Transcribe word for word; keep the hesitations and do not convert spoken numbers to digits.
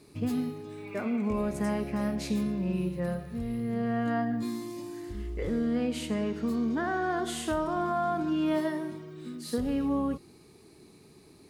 天，让我再看清你的脸，任泪水铺满双眼，随我